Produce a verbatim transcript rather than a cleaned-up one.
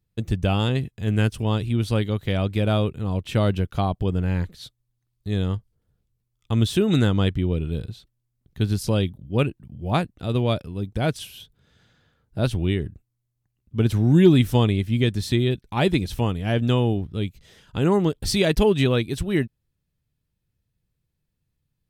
and to die, and that's why he was like, okay, I'll get out and I'll charge a cop with an axe. You know, I'm assuming that might be what it is, because it's like, what, what? Otherwise, like that's that's weird. But it's really funny if you get to see it. I think it's funny. I have no, like, I normally, see, I told you, like, it's weird.